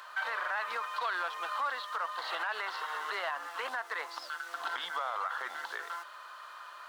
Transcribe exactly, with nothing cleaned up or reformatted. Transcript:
de radio con los mejores profesionales de Antena tres. ¡Viva la gente!